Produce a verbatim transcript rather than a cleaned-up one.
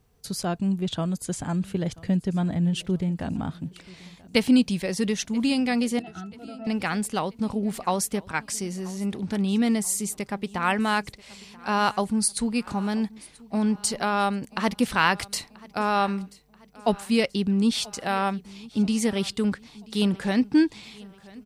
zu sagen, wir schauen uns das an, vielleicht könnte man einen Studiengang machen. Definitiv. Also der Studiengang ist ein ganz lauten Ruf aus der Praxis. Es sind Unternehmen, es ist der Kapitalmarkt äh, auf uns zugekommen und ähm, hat gefragt, ähm, ob wir eben nicht äh, in diese Richtung gehen könnten.